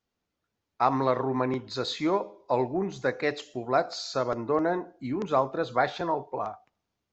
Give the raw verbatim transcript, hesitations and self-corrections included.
Amb la romanització alguns d'aquests poblats s'abandonen i uns altres baixen al pla.